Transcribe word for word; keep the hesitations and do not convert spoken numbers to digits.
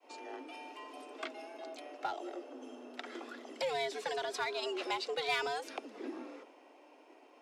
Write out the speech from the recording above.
Follow him. Anyways, we're finna go to Target and get matching pajamas.